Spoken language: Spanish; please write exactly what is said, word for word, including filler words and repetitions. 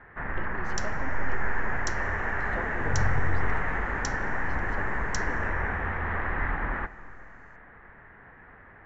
El principal componente son los recursos de especialmente de